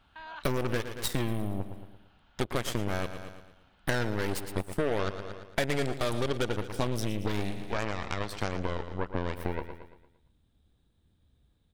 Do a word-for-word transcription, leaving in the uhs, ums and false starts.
a little bit to the question that Aaron raised before, I think in a little bit of a clumsy way, well, I was trying to work my way through it.